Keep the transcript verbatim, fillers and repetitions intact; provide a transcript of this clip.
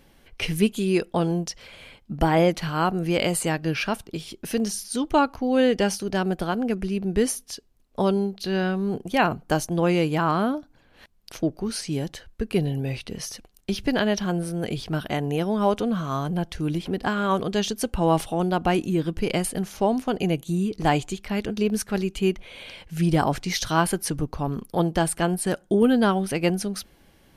Quickie und bald haben wir es ja geschafft. Ich finde es super cool, dass du damit dran geblieben bist und ähm, ja, das neue Jahr fokussiert beginnen möchtest. Ich bin Annette Hansen, ich mache Ernährung, Haut und Haar, natürlich mit A H A und unterstütze Powerfrauen dabei, ihre P S in Form von Energie, Leichtigkeit und Lebensqualität wieder auf die Straße zu bekommen. Und das Ganze ohne Nahrungsergänzungsmittel